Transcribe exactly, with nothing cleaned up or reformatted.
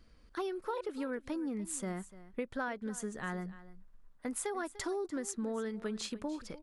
"I am quite of your opinion, sir," replied Missus Allen, "and so I told Miss Morland when she bought it.